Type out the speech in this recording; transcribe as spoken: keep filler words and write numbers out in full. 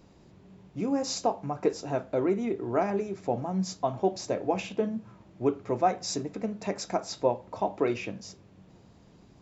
U S stock markets have already rallied for months on hopes that Washington would provide significant tax cuts for corporations